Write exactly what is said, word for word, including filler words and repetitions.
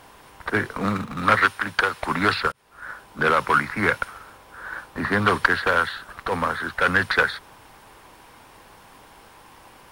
un, una réplica curiosa de la policía, diciendo que esas tomas están hechas